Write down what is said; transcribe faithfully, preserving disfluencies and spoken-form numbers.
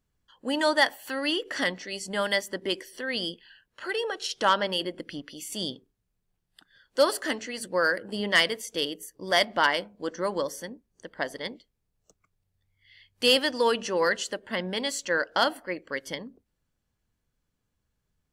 We know that three countries known as the Big Three pretty much dominated the P P C. Those countries were the United States, led by Woodrow Wilson, the president, David Lloyd George, the Prime Minister of Great Britain,